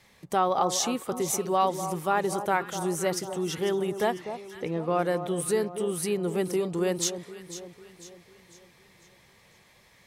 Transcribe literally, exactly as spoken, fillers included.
O tal Al-Shifa tem sido alvo de vários ataques do exército israelita. Tem agora duzentos e noventa e um doentes.